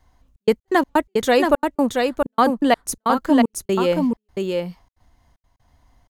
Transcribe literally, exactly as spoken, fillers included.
எத்தனை வாட்டி ட்ரை பண்ணாலும் ட்ரை பண்ணாலும் லைட்ஸ் பார்க்க முடியலையே.